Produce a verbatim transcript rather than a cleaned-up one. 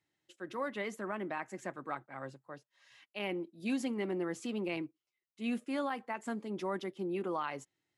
for Georgia is their running backs, except for Brock Bowers, of course, and using them in the receiving game. Do you feel like that's something Georgia can utilize?